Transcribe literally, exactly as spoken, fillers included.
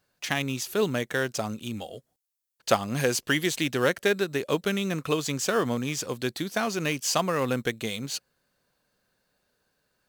Chinese filmmaker Zhang Yimou. Zhang has previously directed the opening and closing ceremonies of the two thousand eight Summer Olympic Games